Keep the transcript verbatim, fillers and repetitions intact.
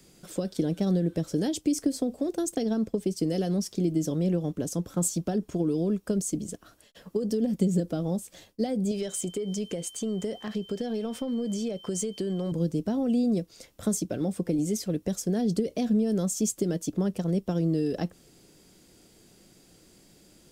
fois qu'il incarne le personnage, puisque son compte Instagram professionnel annonce qu'il est désormais le remplaçant principal pour le rôle, comme c'est bizarre. Au-delà des apparences, la diversité du casting de Harry Potter et l'enfant maudit a causé de nombreux débats en ligne, principalement focalisés sur le personnage de Hermione, hein, systématiquement incarné par une actrice